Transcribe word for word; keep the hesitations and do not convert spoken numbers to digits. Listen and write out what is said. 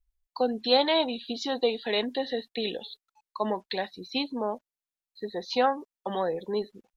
Contiene edificios de diferentes estilos, como clasicismo, secesión o modernismo.